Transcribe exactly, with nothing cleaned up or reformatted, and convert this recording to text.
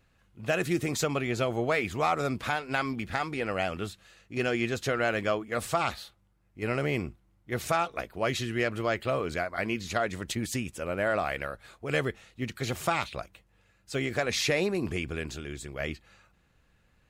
that if you think somebody is overweight, rather than pan- namby-pambying around us, you know, you just turn around and go, you're fat. You know what I mean? You're fat, like, why should you be able to buy clothes? I, I need to charge you for two seats on an airline or whatever, because you're, you're fat, like. So you're kind of shaming people into losing weight.